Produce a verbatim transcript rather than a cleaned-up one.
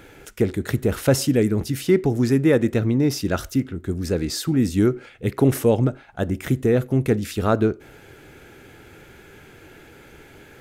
Quelques critères faciles à identifier pour vous aider à déterminer si l'article que vous avez sous les yeux est conforme à des critères qu'on qualifiera de